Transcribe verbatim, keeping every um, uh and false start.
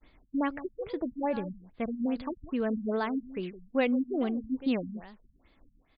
Now come to the garden, that I may talk to you under the lime tree, where no one can hear us.